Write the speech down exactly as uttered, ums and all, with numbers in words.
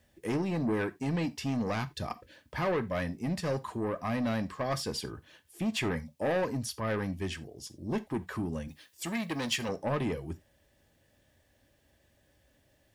Alienware M eighteen laptop, powered by an Intel Core i nine processor, featuring awe-inspiring visuals, liquid cooling, three-dimensional audio with